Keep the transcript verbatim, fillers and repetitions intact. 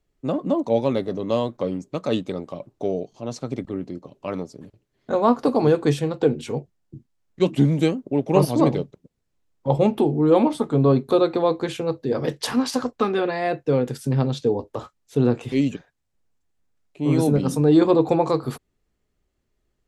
な、なんかわかんないけど、仲いい、仲いいってなんか、こう、話しかけてくるというか、あれなんですよね。ワークとかもよく一緒になってるんでしょ？いや、全然。俺、これあ、もそうなの？初めてやった。あ、本当？俺、山下くんと一回だけワーク一緒になって、いや、めっちゃ話したかったんだよねって言われて、普通に話して終わった。それだけ。え、いいじゃん。金曜日。別になんかそんな言うほど細かく